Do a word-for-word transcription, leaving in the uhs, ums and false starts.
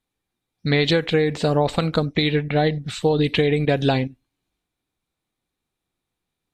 Major trades are often completed right before the trading deadline.